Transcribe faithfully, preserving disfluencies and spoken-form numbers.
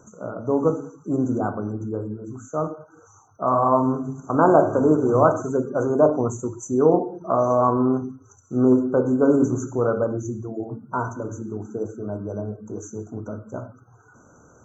dolgot Indiába indiai Jézussal. A mellette lévő arc az egy, az egy rekonstrukció, mégpedig a Jézus korabeli zsidó, átlag zsidó férfi megjelenítését mutatja.